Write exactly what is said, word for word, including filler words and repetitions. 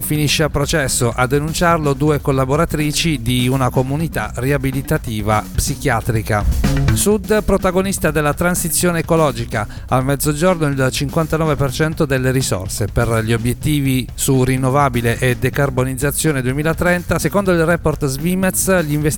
Finisce a processo. A denunciarlo due collaboratrici di una comunità riabilitativa psichiatrica. Sud, protagonista della transizione ecologica. Al Mezzogiorno il cinquantanove per cento delle risorse per gli obiettivi su rinnovabile e decarbonizzazione duemilatrenta. Secondo il report Svimez, gli investimenti